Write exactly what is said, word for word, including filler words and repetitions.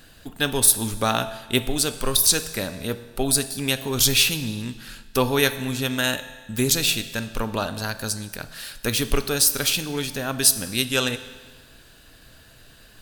nebo služba je pouze prostředkem, je pouze tím jako řešením toho, jak můžeme vyřešit ten problém zákazníka. Takže proto je strašně důležité, aby jsme věděli,